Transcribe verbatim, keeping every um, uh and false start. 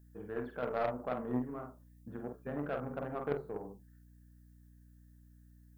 Às vezes casado com a mesma, divorciando e casando com a mesma pessoa.